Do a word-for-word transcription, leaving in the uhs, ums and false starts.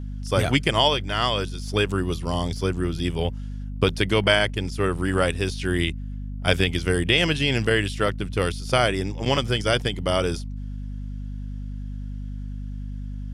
It's like yeah. we can all acknowledge that slavery was wrong, slavery was evil, but to go back and sort of rewrite history, I think is very damaging and very destructive to our society. And one of the things I think about is